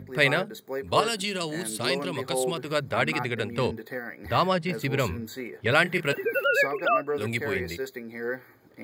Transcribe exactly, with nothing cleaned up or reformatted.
పైన బాలాజీరావు సాయంత్రం అకస్మాత్తుగా దాడికి దిగడంతో దామాజీ శిబిరం ఎలాంటి లొంగిపోయింది.